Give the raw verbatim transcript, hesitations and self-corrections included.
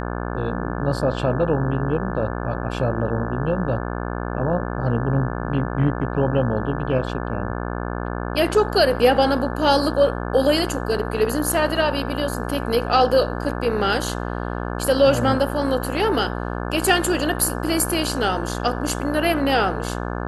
E, nasıl açarlar onu bilmiyorum da, a- aşarlar onu bilmiyorum da. Ama hani bunun bir büyük bir problem olduğu bir gerçek yani. Ya çok garip ya, bana bu pahalılık o- olayı da çok garip geliyor. Bizim Serdar abi biliyorsun, teknik aldığı kırk bin maaş. İşte Aynen. lojmanda falan oturuyor ama geçen çocuğuna PS- PlayStation almış. altmış bin liraya mı ne almış?